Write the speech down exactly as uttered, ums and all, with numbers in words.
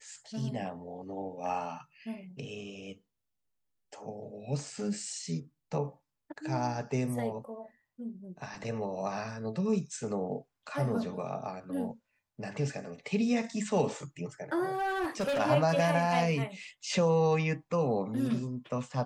きなものは、うん。えーっと、お寿司とかでも、最高。うんうん。あ、でも、あの、ドイツの彼はいはいはい。女が、あの、うん。なんていうんですかね、照り焼きソースっていうんですかね、こう、ああ、ちょっと甘照り焼き。はいはい辛いはい。醤油とうん。みりんと砂